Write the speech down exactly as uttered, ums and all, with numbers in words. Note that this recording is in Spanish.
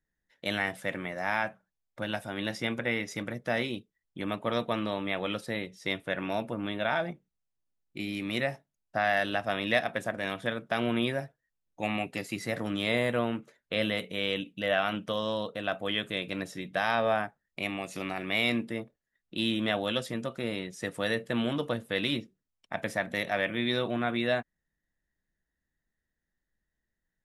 En la enfermedad, pues la familia siempre, siempre está ahí. Yo me acuerdo cuando mi abuelo se, se enfermó, pues muy grave. Y mira, o sea, la familia, a pesar de no ser tan unida, como que sí se reunieron, él, él- le daban todo el apoyo que, que necesitaba emocionalmente. Y mi abuelo siento que se fue de este mundo pues feliz, a pesar de haber vivido una vida